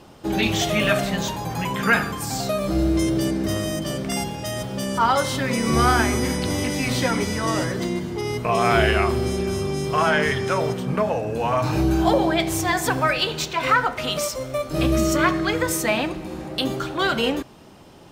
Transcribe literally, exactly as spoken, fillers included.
H D left his regrets. I'll show you mine if you show me yours. I, uh, I don't know. Uh... Oh, it says that we're each to have a piece. Exactly the same, including